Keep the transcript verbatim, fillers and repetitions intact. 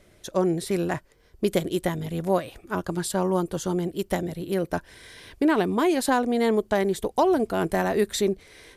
on sillä, miten Itämeri voi. Alkamassa on Luonto-Suomen Itämeri-ilta. Minä olen Maija Salminen, mutta en istu ollenkaan täällä yksin.